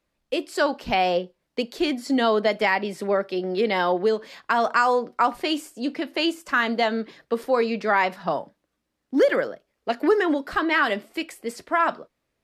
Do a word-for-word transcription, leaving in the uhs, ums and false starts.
It's okay. The kids know that daddy's working, you know, we'll, I'll, I'll, I'll face, you could FaceTime them before you drive home. Literally, like women will come out and fix this problem.